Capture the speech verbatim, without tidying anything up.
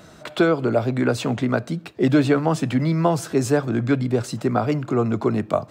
de la régulation climatique et deuxièmement, c'est une immense réserve de biodiversité marine que l'on ne connaît pas.